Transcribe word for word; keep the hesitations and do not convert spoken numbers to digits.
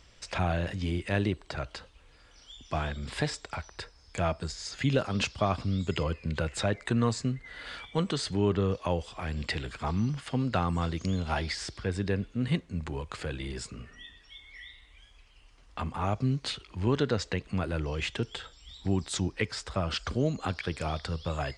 Tal je erlebt hat. Beim Festakt gab es viele Ansprachen bedeutender Zeitgenossen und es wurde auch ein Telegramm vom damaligen Reichspräsidenten Hindenburg verlesen. Am Abend wurde das Denkmal erleuchtet, wozu extra Stromaggregate bereit